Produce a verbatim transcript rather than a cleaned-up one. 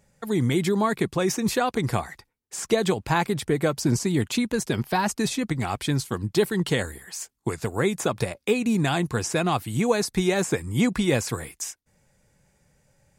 every major marketplace and shopping cart. Schedule package pickups and see your cheapest and fastest shipping options from different carriers, with rates up to eighty-nine percent off U S P S and U P S rates.